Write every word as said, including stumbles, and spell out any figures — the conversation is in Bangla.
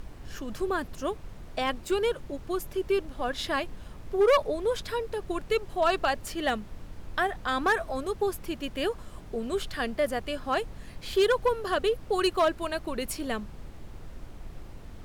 শুধুমাত্র একজনের উপস্থিতির ভরসায় পুরো অনুষ্ঠানটা করতে ভয় পাচ্ছিলাম, আর আমার অনুপস্থিতিতেও অনুষ্ঠানটা যাতে হয় সেরকমভাবেই পরিকল্পনা করেছিলাম।